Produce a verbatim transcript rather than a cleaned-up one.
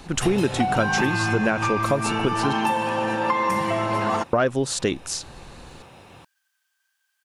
between the two countries, the natural consequences, rival states.